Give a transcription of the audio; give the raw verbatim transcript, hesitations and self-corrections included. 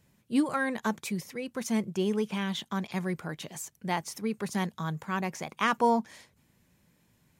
You earn up to three percent daily cash on every purchase. That's three percent on products at Apple,